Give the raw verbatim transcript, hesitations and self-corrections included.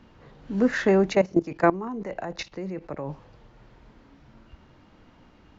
бывшие участники команды а четыре про